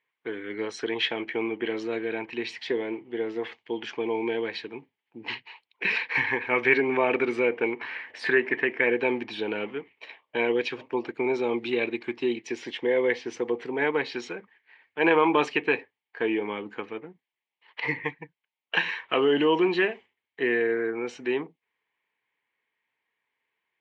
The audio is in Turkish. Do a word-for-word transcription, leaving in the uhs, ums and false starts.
Eee, Galatasaray'ın şampiyonluğu biraz daha garantileştikçe ben biraz da futbol düşmanı olmaya başladım. Haberin vardır zaten. Sürekli tekrar eden bir düzen abi. Fenerbahçe futbol takımı ne zaman bir yerde kötüye gitse, sıçmaya başlasa, batırmaya başlasa ben hemen baskete kayıyorum abi kafada. Abi öyle olunca eee, nasıl diyeyim?